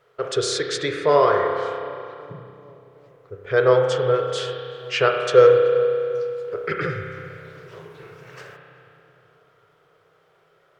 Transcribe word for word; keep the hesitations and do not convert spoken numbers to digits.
Chapter sixty-five, the penultimate chapter.